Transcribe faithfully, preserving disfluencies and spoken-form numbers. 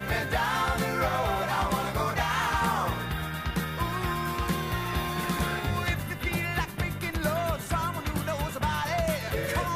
And down the road I wanna go down. Ooh, if you feel like making love, someone who knows about it.